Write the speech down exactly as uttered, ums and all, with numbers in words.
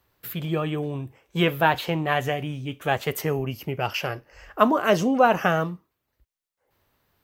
فیلیای اون یه وجه نظری، یک وجه تئوریک میبخشن، اما از اون ور هم